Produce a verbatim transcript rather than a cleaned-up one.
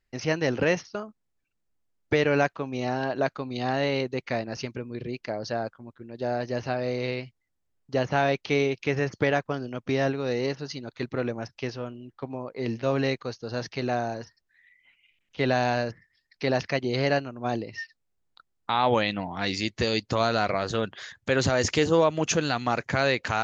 diferencian del resto, pero la comida, la comida de, de cadena siempre es muy rica, o sea, como que uno ya, ya sabe, ya sabe qué, qué se espera cuando uno pide algo de eso, sino que el problema es que son como el doble de costosas que las, que las, que las callejeras normales. Ah, bueno, ahí sí te doy toda la razón. Pero sabes que eso va mucho en la marca de cada